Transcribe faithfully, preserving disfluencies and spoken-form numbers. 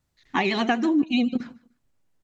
Aí ela tá dormindo.